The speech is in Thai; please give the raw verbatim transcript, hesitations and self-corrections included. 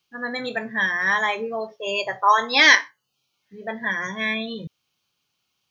ถ้ามันไม่มีปัญหาอะไรพี่โอเคแต่ตอนเนี้ยมีปัญหาไง